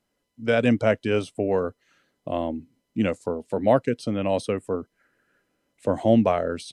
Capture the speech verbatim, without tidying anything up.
that impact is for, um, you know, for, for markets and then also for, for home buyers.